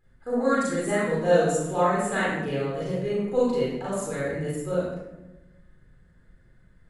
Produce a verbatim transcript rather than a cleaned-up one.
Her words resembled those of Florence Nightingale that have been quoted elsewhere in this book.